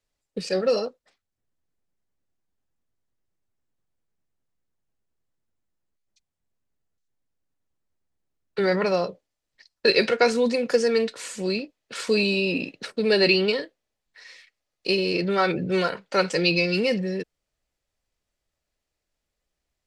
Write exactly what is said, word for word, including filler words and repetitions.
Isto é verdade. Também é verdade. Eu, por acaso, o último casamento que fui, fui, fui madrinha e de uma, de uma, pronto, amiga minha de